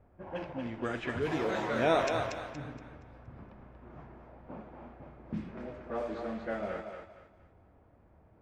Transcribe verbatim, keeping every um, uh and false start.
When you brought your video. Yeah. yeah. Probably some kind of